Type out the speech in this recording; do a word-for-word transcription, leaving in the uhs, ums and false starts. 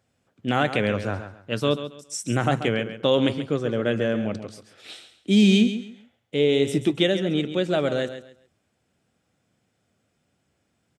Nada que ver, o sea, eso nada que ver. Todo México celebra el Día de Muertos. Y eh, si tú quieres venir, pues la verdad es